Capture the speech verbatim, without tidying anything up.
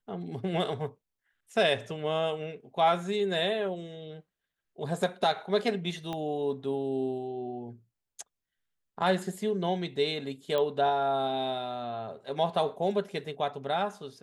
Uma- uma- certo, uma, um, quase, né, um, um receptáculo. Como é aquele bicho do, do... Ah, eu esqueci o nome dele, que é o da... É Mortal Kombat, que ele tem quatro braços?